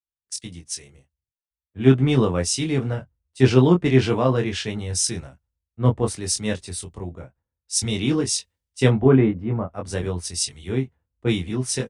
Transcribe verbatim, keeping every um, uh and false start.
экспедициями. Людмила Васильевна тяжело переживала решение сына, но после смерти супруга смирилась, тем более Дима обзавелся семьей, появился